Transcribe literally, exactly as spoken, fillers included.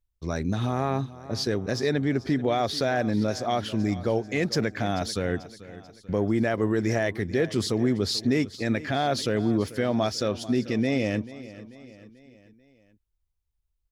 Like, nah, I said, let's interview the people outside and let's actually go into the concert. But we never really had credentials, so we would sneak in the concert. We would film ourselves sneaking in.